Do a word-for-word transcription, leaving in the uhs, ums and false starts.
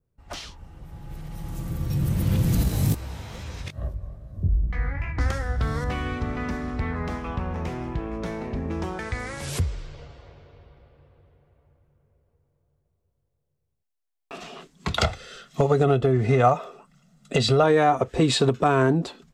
What we're going to do here is lay out a piece of the band